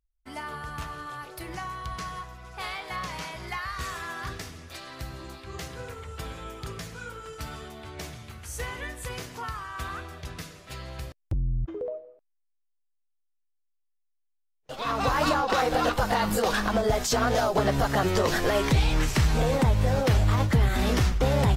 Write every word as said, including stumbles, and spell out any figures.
La, tu la, ella, ella. Je ne sais quoi. Why y'all worry about the fuck I do? I'ma let y'all know when the fuck I'm through. Like, they like the way I grind. They like